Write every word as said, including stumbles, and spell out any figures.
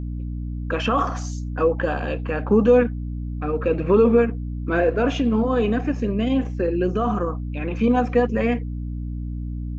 كشخص او ك- ككودر او كديفلوبر ما يقدرش ان هو ينافس الناس اللي ظاهره. يعني في ناس كده تلاقيها